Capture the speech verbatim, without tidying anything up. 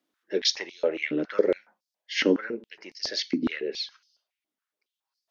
A l'exterior i en la torre s'obren petites espitlleres.